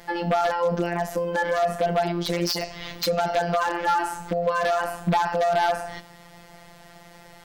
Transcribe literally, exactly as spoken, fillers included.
Ani balau દ્વારા સુંદર રસ ગરબા યોજાય છે, જેમાં તલવાર રાસ, ફુવા રાસ, ડાકલો રાસ